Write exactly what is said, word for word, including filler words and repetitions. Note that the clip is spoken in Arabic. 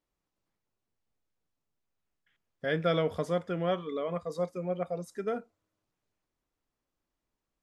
يعني انت لو خسرت مرة، لو انا خسرت مرة خلاص كده.